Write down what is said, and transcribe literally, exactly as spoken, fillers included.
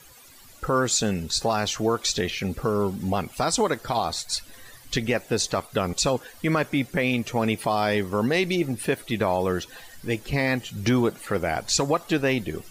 person slash workstation per month. That's what it costs to get this stuff done. So you might be paying twenty-five dollars or maybe even fifty dollars. They can't do it for that. So what do they do?